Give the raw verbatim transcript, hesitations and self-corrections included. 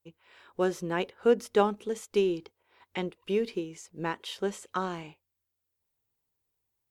Was knighthood's dauntless deed, and beauty's matchless eye.